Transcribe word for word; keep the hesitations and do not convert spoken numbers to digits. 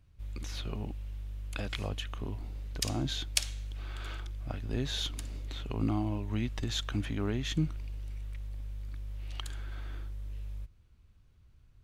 So add logical device like this. So now I'll read this configuration.